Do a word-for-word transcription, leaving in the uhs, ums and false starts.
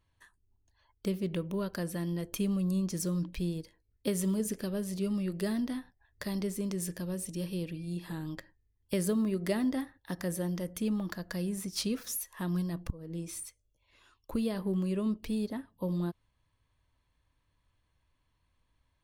David Obuwa akazaanira tiimu nyingi z'omupiira. Ezimwe zikaba ziri omu Uganda kandi ezindi zikaba ziri aheeru y'eihanga. Ez'omu Uganda akazaanira tiimu nka Kahizi Chiefs hamwe na Police. Ku yaahumwire omupiira omwa